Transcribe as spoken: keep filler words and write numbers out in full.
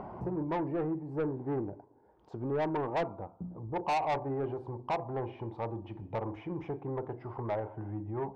الموجة هي بزاف البناء تبنيها من غدا بقعة أرضية جات مقابلة للشمس غادي تجيك الدار مشمشة كما كتشوفوا معايا في الفيديو.